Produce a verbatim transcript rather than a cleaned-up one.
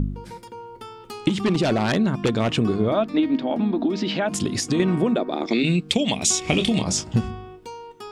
Ich bin nicht allein, habt ihr gerade schon gehört. Neben Torben begrüße ich herzlichst den wunderbaren Thomas. Hallo Thomas.